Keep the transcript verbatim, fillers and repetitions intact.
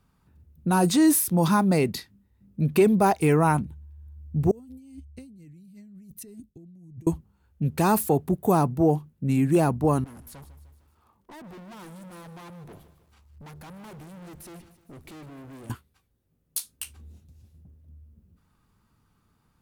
Narges Mohammed nke mba Iran bụ onye enyere ihe nrite omeudo nke afọ puku abụọ na iri abụọ na atọ. Ọ bụ nwaanyị na-agba mbọ maka mmadụ inweta oke ruru ya.